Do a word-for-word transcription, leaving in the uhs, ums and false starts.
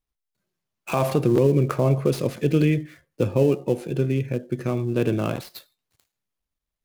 After the Roman conquest of Italy, the whole of Italy had become Latinized.